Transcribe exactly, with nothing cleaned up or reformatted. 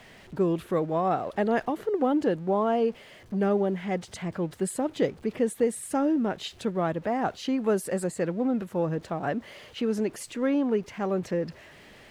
Gould for a while, and I often wondered why no one had tackled the subject, because there's so much to write about. She was, as I said, a woman before her time. She was an extremely talented